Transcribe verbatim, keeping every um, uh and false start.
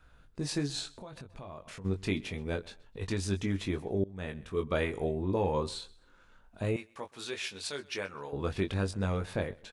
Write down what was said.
This is quite apart from the teaching that it is the duty of all men to obey all laws, a proposition so general that it has no effect